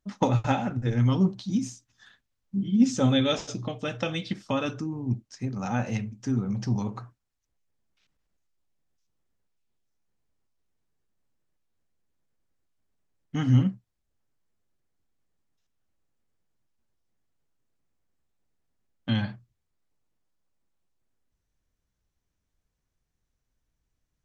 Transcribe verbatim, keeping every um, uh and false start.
Porrada, é maluquice. Isso, é um negócio completamente fora do, sei lá, é muito, é muito louco. Uhum. É.